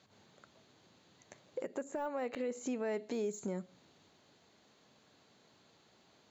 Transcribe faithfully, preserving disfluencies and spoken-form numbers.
это самая красивая песня